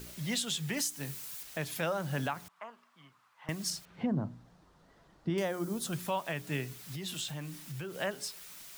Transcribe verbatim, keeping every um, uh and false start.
Jesus vidste, at faderen havde lagt alt i hans hænder. Det er jo et udtryk for, at Jesus han ved alt.